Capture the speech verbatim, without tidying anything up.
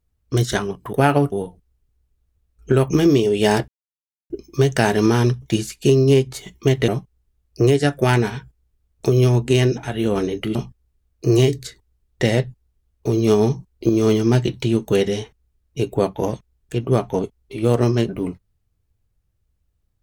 me cango two kwako two. Lok me miyo yath me kare man tic ki ngec me tero ngec akwana onyo gin aryo ni duto ngec tet onyo nyonyo ma kitiyo kwede i gwoko ki dwoko yoro me dul.